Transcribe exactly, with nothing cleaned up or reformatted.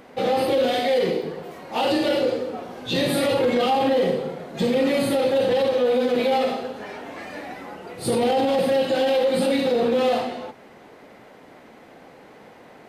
ਅੱਜ ਤੱਕ ਸ਼ਿਵ ਪੰਜਾਬ ਨੇ ਜ਼ਮੀਨੀ स्तर पर बहुत लड़ाइयां समाज वास्ते चाहे किसी भी धर्म का